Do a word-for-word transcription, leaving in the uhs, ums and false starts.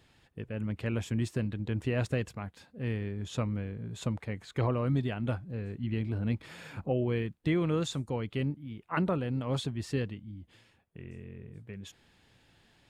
hvad det, man kalder journalisten, den, den fjerde statsmagt, øh, som, øh, som kan, skal holde øje med de andre øh, i virkeligheden. Ikke? Og øh, det er jo noget, som går igen i andre lande også. Vi ser det i øh, Venezuela.